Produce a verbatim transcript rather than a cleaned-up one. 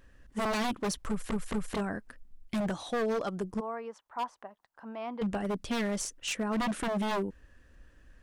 The night was proof dark, and the whole of the glorious prospect commanded by the terrace shrouded from view.